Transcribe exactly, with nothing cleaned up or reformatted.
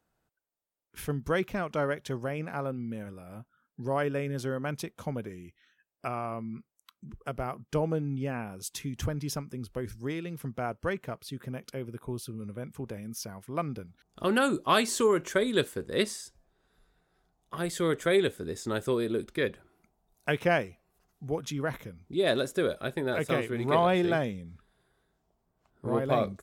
From breakout director Rain Allen Miller, Rye Lane is a romantic comedy um, about Dom and Yaz, two twenty-somethings both reeling from bad breakups who connect over the course of an eventful day in South London. Oh no, I saw a trailer for this. I saw a trailer for this and I thought it looked good. Okay, what do you reckon? Yeah, let's do it. I think that okay, sounds really Rye good. Rye Lane. Rye Lane.